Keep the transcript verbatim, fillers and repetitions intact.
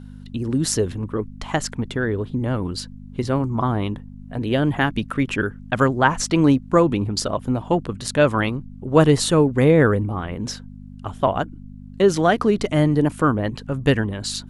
elusive and grotesque material he knows, his own mind, and the unhappy creature everlastingly probing himself in the hope of discovering what is so rare in minds, a thought, is likely to end in a ferment of bitterness.